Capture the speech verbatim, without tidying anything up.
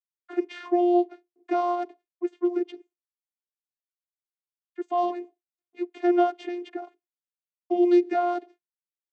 Control God with religion. You're falling. You cannot change God. Only God